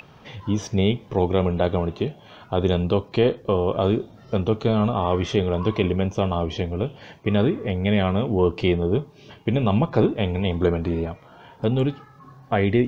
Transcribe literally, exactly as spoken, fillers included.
ഈ snake programme ഉണ്ടാക്കാൻ വേണ്ടിയിട്ട് അതിനെന്തൊക്കെ അത് എന്തൊക്കെയാണ് ആവശ്യങ്ങൾ, എന്തൊക്കെ എലിമെൻറ്റ്സാണ് ആവശ്യങ്ങൾ, പിന്നെ അത് എങ്ങനെയാണ് വർക്ക് ചെയ്യുന്നത്, പിന്നെ നമുക്കത് എങ്ങനെ ഇംപ്ലിമെൻറ്റ് ചെയ്യാം എന്നൊരു ഐഡിയ